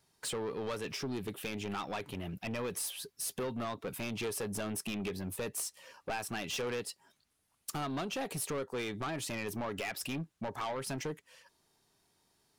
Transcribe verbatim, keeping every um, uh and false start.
or was it truly Vic Fangio not liking him? I know it's spilled milk, but Fangio said zone scheme gives him fits. Last night showed it. Um, Munchak, historically, my understanding is more gap scheme, more power-centric.